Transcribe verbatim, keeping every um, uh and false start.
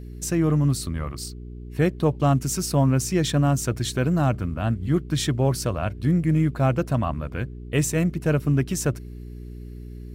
piyasa yorumunu sunuyoruz. Fed toplantısı sonrası yaşanan satışların ardından yurt dışı borsalar dün günü yukarıda tamamladı. S and P tarafındaki satış